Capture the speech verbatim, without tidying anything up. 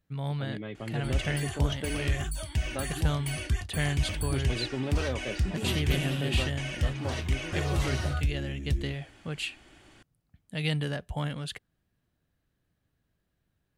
moment, kind of a turning point where the film turns towards achieving a mission and everyone working together to get there, which, again, to that point was